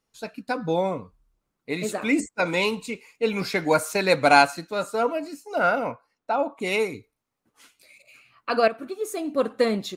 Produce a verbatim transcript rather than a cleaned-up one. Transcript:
isso aqui tá bom. Ele Exato. explicitamente, ele não chegou a celebrar a situação, mas disse, não, tá ok. Agora, por que isso é importante